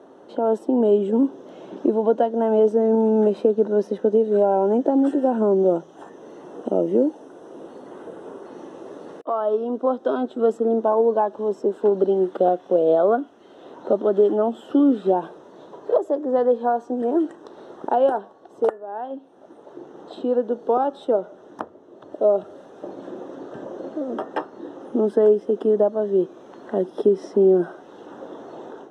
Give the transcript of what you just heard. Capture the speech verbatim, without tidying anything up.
Deixar assim mesmo. E vou botar aqui na mesa e mexer aqui pra vocês poderem ver, ó. Ela nem tá muito agarrando, ó. Ó, viu? Ó, é importante você limpar o lugar que você for brincar com ela, pra poder não sujar. Se você quiser deixar ela assim mesmo, aí, ó, você vai, tira do pote, ó. Ó. Não sei se aqui dá pra ver. Aqui assim, ó.